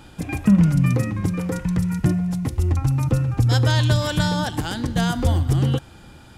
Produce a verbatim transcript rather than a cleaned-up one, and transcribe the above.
Baba lọ́wọ́ lọ́wọ́ là ń dá mọ̀ràn.